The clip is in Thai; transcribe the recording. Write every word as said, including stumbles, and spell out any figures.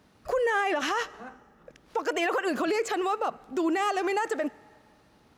คุณนายเหรอคะปกติแล้วคนอื่นเขาเรียกฉันว่าแบบดูหน้าแล้วไม่น่าจะเป็น